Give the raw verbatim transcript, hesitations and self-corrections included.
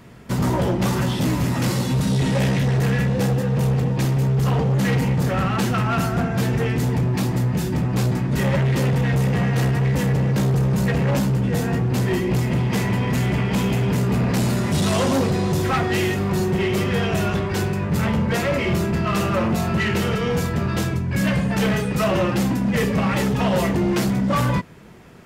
If I